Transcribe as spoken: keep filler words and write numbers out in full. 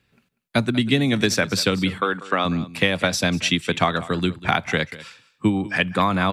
At the beginning of this episode, we heard from K F S M chief photographer Luke Patrick, who had gone out